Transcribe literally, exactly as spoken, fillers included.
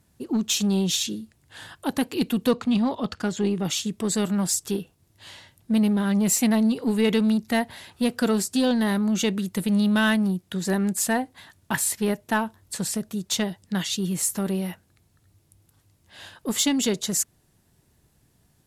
i účinnější. A tak i tuto knihu odkazuji vaší pozornosti. Minimálně si na ní uvědomíte, jak rozdílné může být vnímání tuzemce a světa, co se týče naší historie. Ovšem, že česká